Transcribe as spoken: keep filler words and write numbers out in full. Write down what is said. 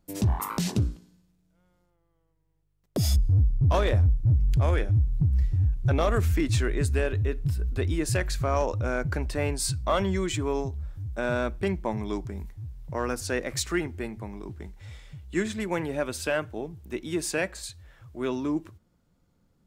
Oh yeah, oh yeah. Another feature is that it the E S X file uh, contains unusual uh, ping-pong looping, or let's say extreme ping-pong looping. Usually when you have a sample, the E S X will loop